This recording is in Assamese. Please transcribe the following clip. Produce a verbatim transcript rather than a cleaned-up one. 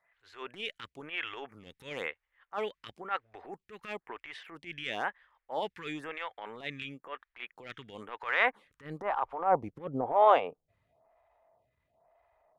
যদি আপুনি লোভ নকৰে আৰু আপোনাক বহুত টকাৰ প্ৰতিশ্ৰুতি দিয়া অপ্ৰয়োজনীয় অনলাইন লিংকত ক্লিক কৰাটো বন্ধ কৰে, তেন্তে আপোনাৰ বিপদ নহয়।